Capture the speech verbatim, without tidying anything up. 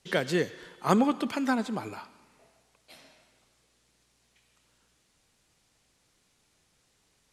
까지 아무것도 판단하지 말라.